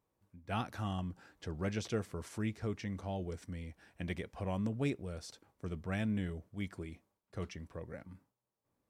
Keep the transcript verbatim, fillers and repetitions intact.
dot com to register for a free coaching call with me and to get put on the wait list for the brand new weekly coaching program.